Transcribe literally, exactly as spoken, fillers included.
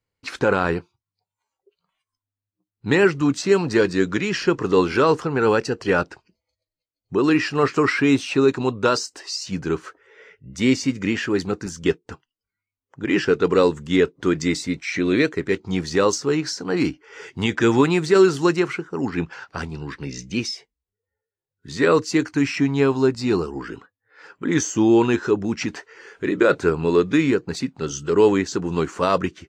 Вторая. Между тем дядя Гриша продолжал формировать отряд. Было решено, что шесть человек ему даст Сидоров, десять Гриша возьмет из гетто. Гриша отобрал в гетто десять человек и опять не взял своих сыновей, никого не взял из владевших оружием, а они нужны здесь. Взял те, кто еще не овладел оружием. В лесу он их обучит. Ребята молодые, относительно здоровые, с обувной фабрики.